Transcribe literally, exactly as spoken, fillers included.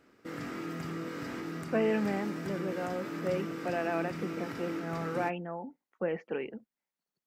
Spider-Man: Los legados fake para la hora que el traje del nuevo Rhino fue destruido.